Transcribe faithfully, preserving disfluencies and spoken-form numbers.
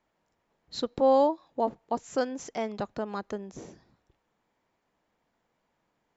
So Pho Watsons and Doctor Martens